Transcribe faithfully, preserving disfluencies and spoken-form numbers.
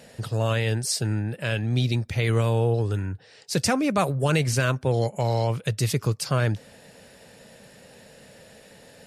clients and, and meeting payroll. And so tell me about one example of a difficult time.